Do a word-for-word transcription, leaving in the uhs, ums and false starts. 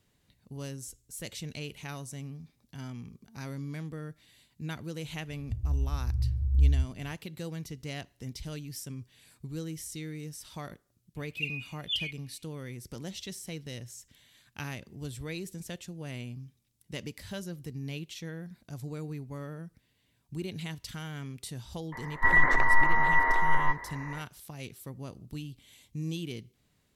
was Section eight housing. Um, I remember not really having a lot, you know, and I could go into depth and tell you some really serious, heartbreaking, heart-tugging stories. But let's just say this. I was raised in such a way that because of the nature of where we were, we didn't have time to hold any punches. We didn't have time to not fight for what we needed